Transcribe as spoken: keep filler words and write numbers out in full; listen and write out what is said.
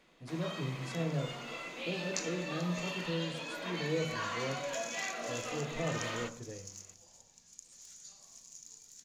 이제 앞에 이사가 eight non-competitors still away from work or full part of work today.